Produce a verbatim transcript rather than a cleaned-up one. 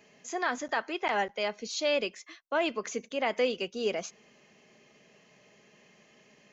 Sõna seda pidevalt ei afišeeriks, vaibuksid kired õige kiiresti.